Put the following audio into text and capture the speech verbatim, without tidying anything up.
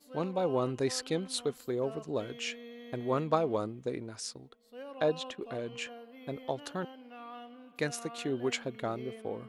One by one they skimmed swiftly over the ledge, and one by one they nestled, edge to edge, and alternate against the cube which had gone before.